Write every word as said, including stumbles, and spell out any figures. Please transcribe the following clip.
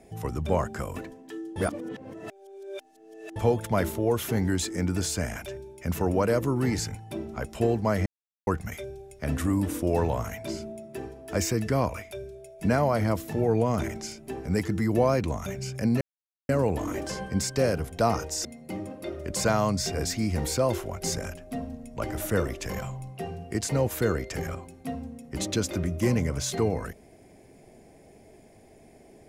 for the barcode. Yeah. Poked my four fingers into the sand, and for whatever reason, I pulled my hand toward me and drew four lines. I said, golly, now I have four lines, and they could be wide lines and narrow lines instead of dots. It sounds, as he himself once said, like a fairy tale. It's no fairy tale. It's just the beginning of a story.